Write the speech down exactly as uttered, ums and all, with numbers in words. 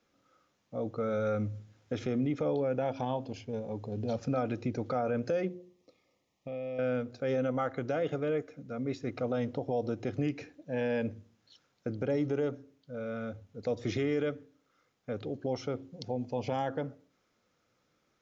Ook uh, S V M-niveau uh, daar gehaald, dus uh, ook, uh, vandaar de titel K R M T. Uh, twee jaar naar makerdij gewerkt, daar miste ik alleen toch wel de techniek en het bredere, uh, het adviseren, het oplossen van, van zaken.